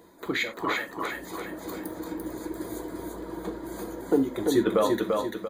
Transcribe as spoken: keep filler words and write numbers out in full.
Push up, push up, push up, push up. And you can see the belt. See the belt.